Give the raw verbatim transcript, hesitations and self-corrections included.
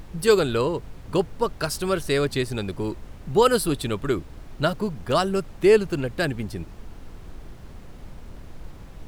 ఉద్యోగంలో గొప్ప కస్టమర్ సేవ చేసినందుకు బోనస్ వచ్చినప్పుడు నాకు గాల్లో తేలుతున్నట్టు అనిపించింది.